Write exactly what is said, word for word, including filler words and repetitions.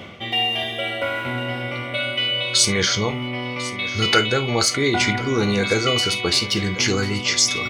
Смешно? Но тогда в Москве я чуть было не оказался спасителем человечества.